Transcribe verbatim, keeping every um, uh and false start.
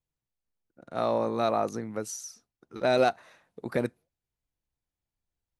اه والله العظيم. بس لا لا. وكانت